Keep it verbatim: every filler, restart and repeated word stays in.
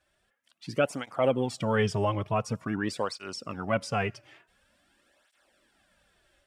She's got some incredible stories along with lots of free resources on her website.